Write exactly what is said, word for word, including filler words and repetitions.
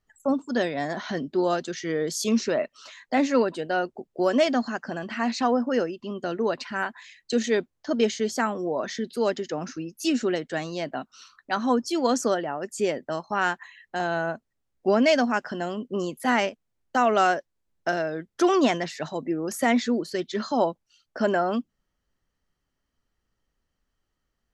丰富的人很多，就是薪水。但是我觉得国国内的话，可能它稍微会有一定的落差，就是特别是像我是做这种属于技术类专业的，然后据我所了解的话，呃，国内的话，可能你在到了呃中年的时候，比如三十五岁之后，可能